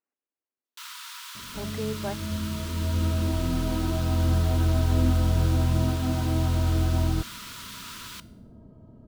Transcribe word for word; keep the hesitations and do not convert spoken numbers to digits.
اوكي باي.